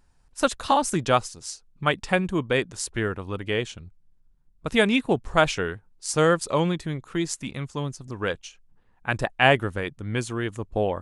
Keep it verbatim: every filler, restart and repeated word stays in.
Such costly justice might tend to abate the spirit of litigation, but the unequal pressure serves only to increase the influence of the rich and to aggravate the misery of the poor.